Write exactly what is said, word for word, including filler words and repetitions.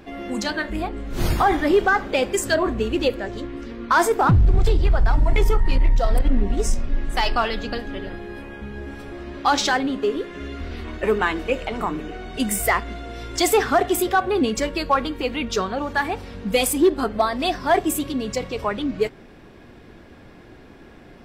पूजा करते हैं। और रही बात तैंतीस करोड़ देवी देवता की, आसिफा तो मुझे ये बता, what is your favourite genre in movies? Psychological thriller. और शालिनी तेरी? Romantic and comedy. एग्जैक्टली। जैसे हर किसी का अपने नेचर के अकॉर्डिंग फेवरेट जॉनर होता है, वैसे ही भगवान ने हर किसी की नेचर के अकॉर्डिंग